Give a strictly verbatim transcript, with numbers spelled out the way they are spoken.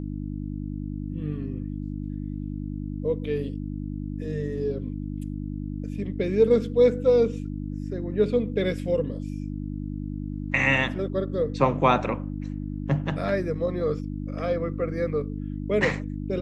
Mm, ok. Eh, sin pedir respuestas, según yo, son tres formas. Eh, ¿Estás de acuerdo? Son cuatro. Ay, demonios. Ay, voy perdiendo. Bueno,